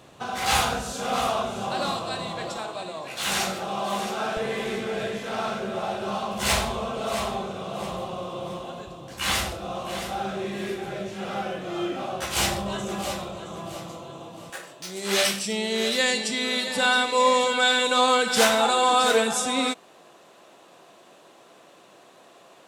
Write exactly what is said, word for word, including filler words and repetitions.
یکی یکی تموم ناکرا رسید